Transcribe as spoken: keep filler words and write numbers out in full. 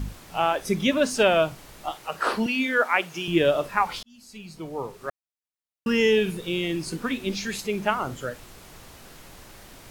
uh, to give us a, a clear idea of how he sees the world. Right? We live in some pretty interesting times right now.